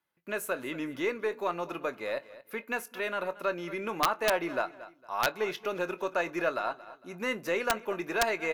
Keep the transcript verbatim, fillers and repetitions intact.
Fitness ಅಲ್ಲಿ ನಿಮ್ಗೆ ಏನ್ ಬೇಕು ಅನ್ನೋದ್ರ ಬಗ್ಗೆ ಫಿಟ್ನೆಸ್ ಟ್ರೈನರ್ ಹತ್ರ ನೀವಿನ್ನೂ ಮಾತೇ ಆಡಿಲ್ಲ, ಆಗ್ಲೇ ಇಷ್ಟೊಂದು ಹೆದರ್ಕೋತಾ ಇದ್ದೀರಲ್ಲ, ಇದನ್ನೇನ್ ಜೈಲ್ ಅನ್ಕೊಂಡಿದ್ದೀರಾ ಹೇಗೆ?